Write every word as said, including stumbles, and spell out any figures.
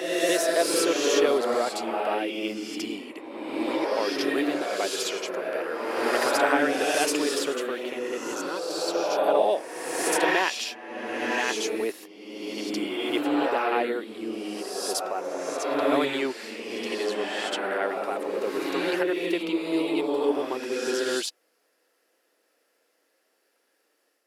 This episode of the show is brought to you by Indeed. We are driven by the search for better. When it comes to hiring, the best way to search for a candidate is not to search at all. It's to match. Match with Indeed. If you need to hire, you need this platform. I'm telling you, Indeed is your matching and hiring platform with over three hundred fifty million global monthly visitors.